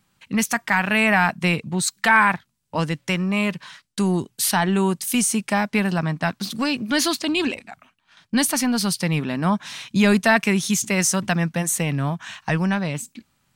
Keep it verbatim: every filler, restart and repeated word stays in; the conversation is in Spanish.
en esta carrera de buscar o de tener tu salud física, pierdes la mental. Pues, güey, no es sostenible, cabrón. No está siendo sostenible, ¿no? Y ahorita que dijiste eso, también pensé, ¿no? Alguna vez